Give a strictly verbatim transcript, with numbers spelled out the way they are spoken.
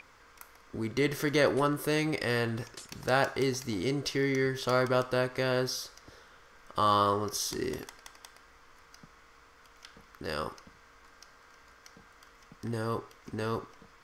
we did forget one thing, and that is the interior. Sorry about that, guys. Uh, let's see. No. No, no.